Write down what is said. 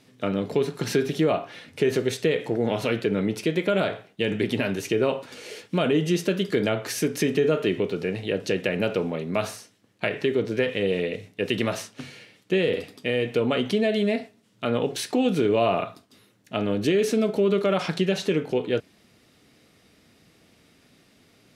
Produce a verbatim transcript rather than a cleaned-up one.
あの高速化するときは計測してここが遅いっていうのを見つけてからやるべきなんですけど、まあレイジースタティックなくすついでだということでねやっちゃいたいなと思います。はい、ということで、えー、やっていきます。で、えーとまあ、いきなりねあのオプス構図はあの ジェイエス のコードから吐き出してるや